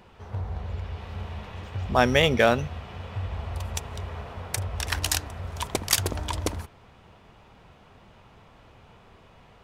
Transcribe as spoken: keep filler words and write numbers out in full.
My main gun.